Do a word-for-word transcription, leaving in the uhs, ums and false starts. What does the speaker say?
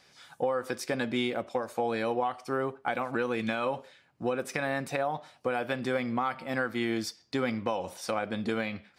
or if it's going to be a portfolio walkthrough. I don't really know what it's going to entail, but I've been doing mock interviews doing both. So I've been doing